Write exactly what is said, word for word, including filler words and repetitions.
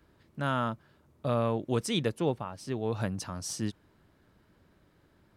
那呃，我自己的做法是我很常思